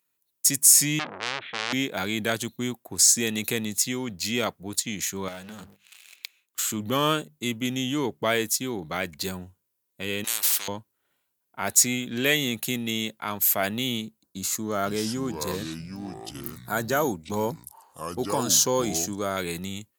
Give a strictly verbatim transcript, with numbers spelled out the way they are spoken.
títí rí àrídájú pé kò sí ẹnikẹ́ni tí ó jí àpótí ìṣúra náà. Ṣùgbọ́n ebi ni yóò pa ẹ́ tí ò bá jẹun, ẹyẹ náà sọ. Àti lẹ́yìn kí ni àǹfààní ìṣúra rẹ yóò jẹ́? Ajá ò gbọ́, ó kàn sọ ìṣúra rẹ̀ ni.